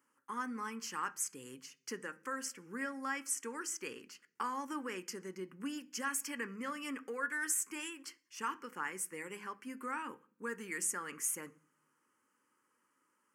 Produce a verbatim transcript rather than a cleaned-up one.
online shop stage to the first real-life store stage, all the way to the did we just hit a million orders stage? Shopify's there to help you grow. Whether you're selling cent-